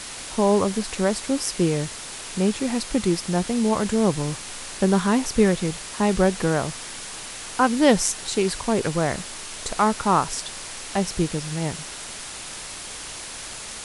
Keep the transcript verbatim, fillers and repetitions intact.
whole of this terrestrial sphere, nature has produced nothing more adorable than the high-spirited, high-bred girl. Of this she is quite aware. To our cost, I speak as a man.